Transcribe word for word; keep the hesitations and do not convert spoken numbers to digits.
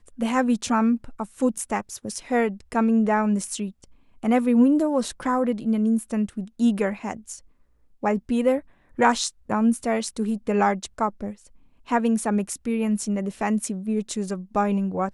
The heavy tramp of footsteps was heard coming down the street, and every window was crowded in an instant with eager heads, while Peter rushed downstairs to hit the large coppers, having some experience in the defensive virtues of boiling water.